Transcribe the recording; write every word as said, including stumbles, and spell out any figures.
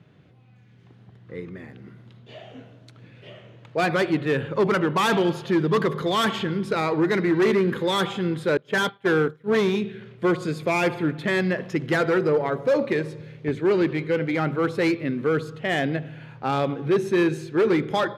Amen. Well, I invite you to open up your Bibles to the book of Colossians. Uh, we're going to be reading Colossians uh, chapter three, verses five through ten together, though our focus is really be, going to be on verse eight and verse ten. Um, this is really part